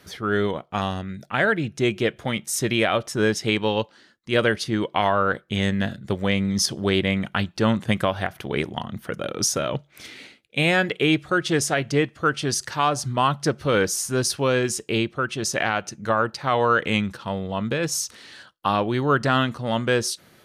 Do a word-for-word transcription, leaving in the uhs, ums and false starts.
through. Um, I already did get Point City out to the table. The other two are in the wings waiting. I don't think I'll have to wait long for those, so. And a purchase, I did purchase Cosmoctopus. This was a purchase at Guard Tower in Columbus. Uh, we were down in Columbus